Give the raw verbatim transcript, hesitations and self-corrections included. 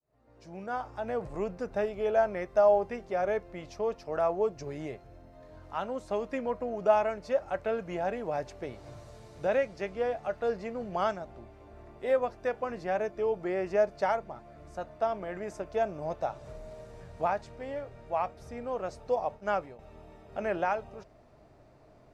જૂના અને વૃદ્ધ થઈ ગયેલા નેતાઓથી ક્યારે પીછો છોડાવવો જોઈએ, આનું સૌથી મોટું ઉદાહરણ છે અટલ બિહારી વાજપેયી. દરેક જગ્યાએ અટલજીનું માન હતું. એ વખતે પણ જ્યારે તેઓ બે હજાર ચારમાં સત્તા મેળવી શક્યા નહોતા. વાજપેયીએ વાપસીનો રસ્તો અપનાવ્યો અને લાલકૃષ્ણ